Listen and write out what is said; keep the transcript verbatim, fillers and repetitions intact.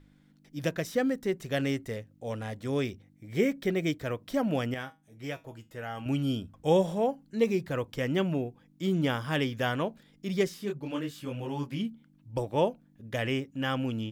Ithaka cia mĩtĩ ĩtiganĩte ona njũĩ, gĩkĩ nĩ gĩikaro kĩa mwanya gĩa kũgitĩra munyi. Oho nĩ gĩikaro kĩa nyamũ inya harĩ ithano iria ciĩ ngumo nĩcio mũrũthi, mbogo, ngarĩ na munyi.